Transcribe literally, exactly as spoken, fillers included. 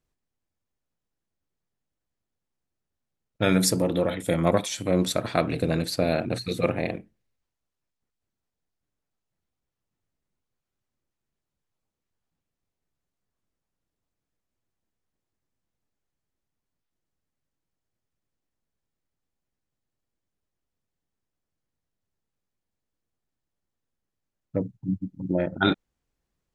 انا نفسي برضه اروح الفيوم، ما رحتش الفيوم بصراحه قبل كده، نفسي نفسي ازورها يعني. طب-